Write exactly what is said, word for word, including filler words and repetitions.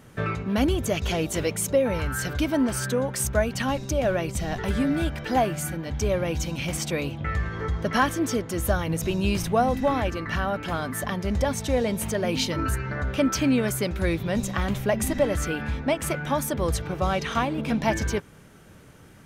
Many decades of experience have given the Stork spray-type deaerator a unique place in the deaerating history. The patented design has been used worldwide in power plants and industrial installations. Continuous improvement and flexibility makes it possible to provide highly competitive